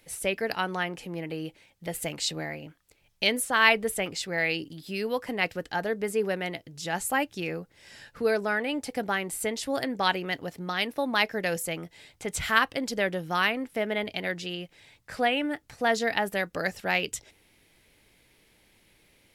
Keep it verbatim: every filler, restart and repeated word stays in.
sacred online community, The Sanctuary. Inside The Sanctuary, you will connect with other busy women just like you who are learning to combine sensual embodiment with mindful microdosing to tap into their divine feminine energy, claim pleasure as their birthright,